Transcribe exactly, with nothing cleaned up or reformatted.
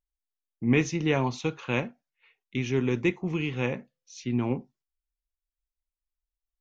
Mais il y a un secret, et je le découvrirai, sinon...